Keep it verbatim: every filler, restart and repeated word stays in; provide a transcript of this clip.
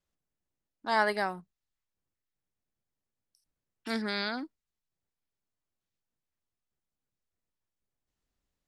Ah, legal. Uhum.